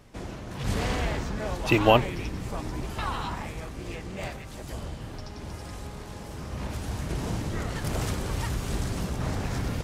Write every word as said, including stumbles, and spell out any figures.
Team one.